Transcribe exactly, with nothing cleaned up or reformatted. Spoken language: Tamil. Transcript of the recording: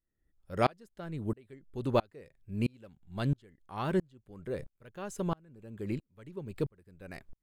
ராஜஸ்தானி உடைகள் பொதுவாக நீலம், மஞ்சள், ஆரஞ்சு போன்ற பிரகாசமான நிறங்களில் வடிவமைக்கப்படுகின்றன.